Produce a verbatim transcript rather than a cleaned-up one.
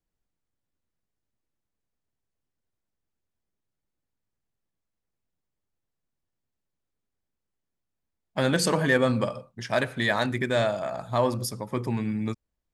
انا نفسي اروح اليابان بقى، مش عارف ليه عندي كده هوس بثقافتهم.